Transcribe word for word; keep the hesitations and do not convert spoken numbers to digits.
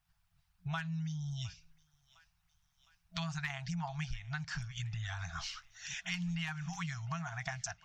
มันมีตัวแสดงที่มองไม่เห็นนั่นคืออินเดียนะครับอินเดียเป็นผู้อยู่เบื้องหลังในการจัด